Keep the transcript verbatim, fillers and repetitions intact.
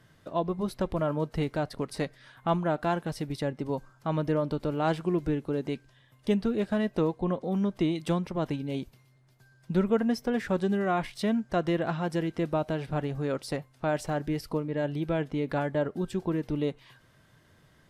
অব্যবস্থাপনার মধ্যে কাজ করছে। আমরা কার কাছে বিচার দিব? আমাদের অন্তত লাশগুলো বের করে দিক। কিন্তু এখানে তো কোনো উন্নতি যন্ত্রপাতি নেই। দুর্ঘটনাস্থলে স্বজনেরা আসছেন, তাদের আহাজারিতে বাতাস ভারী হয়ে উঠছে। ফায়ার সার্ভিস কর্মীরা লিভার দিয়ে গার্ডার উঁচু করে তুলে